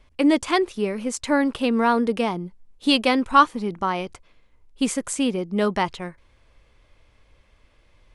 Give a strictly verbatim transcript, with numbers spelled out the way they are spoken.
In the tenth year his turn came round again. He again profited by it. He succeeded no better.